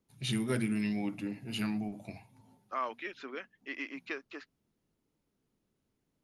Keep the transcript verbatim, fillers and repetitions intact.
J'ai regardé le numéro deux, j'aime beaucoup. Ah, ok, c'est vrai. Et, et, et quel, quel-